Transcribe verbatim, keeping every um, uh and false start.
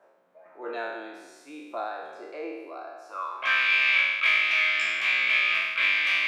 We're now doing C five to A flat, so